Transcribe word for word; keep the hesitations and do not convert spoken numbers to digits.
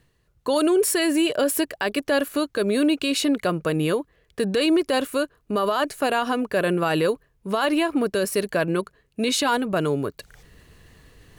قونوٗن سٲزی ٲسٕکھ اکہِ طرفہٕ کمیونیکیشن کمپنیَو تہٕ دوٚیمہِ طرفہٕ مواد فراہم کرن والٮ۪و واریاہ مُتٲثر کرنُک نشانہٕ بنٛوٚومُت۔